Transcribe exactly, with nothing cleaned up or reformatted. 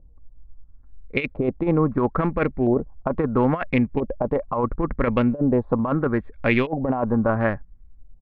ਇਹ ਖੇਤੀ ਨੂੰ ਜੋਖਮ ਭਰਪੂਰ ਅਤੇ ਦੋਵਾਂ ਇਨਪੁਟ ਅਤੇ ਆਉਟਪੁੱਟ ਪ੍ਰਬੰਧਨ ਦੇ ਸੰਬੰਧ ਵਿੱਚ ਅਯੋਗ ਬਣਾ ਦਿੰਦਾ ਹੈ।